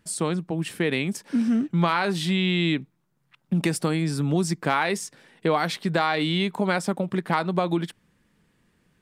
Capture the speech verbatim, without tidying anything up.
um pouco diferentes, uhum. mas de em questões musicais, eu acho que daí começa a complicar no bagulho, tipo,